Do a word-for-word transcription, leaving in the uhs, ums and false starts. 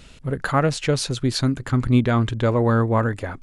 But it caught us just as we sent the company down to Delaware Water Gap.